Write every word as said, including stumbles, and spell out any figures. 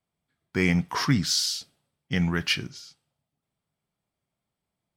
they increase in riches.